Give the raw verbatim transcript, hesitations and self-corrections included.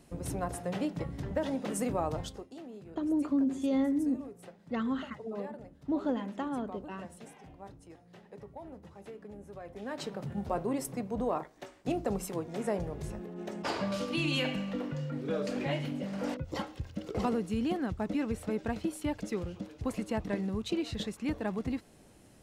盗梦空间，然后还有穆赫兰道，对吧？ Эту комнату хозяйка не называет иначе, как помпадуристый будуар. Им-то мы сегодня и займемся. Привет! Здравствуйте! Володя и Лена по первой своей профессии актеры. После театрального училища шесть лет работали в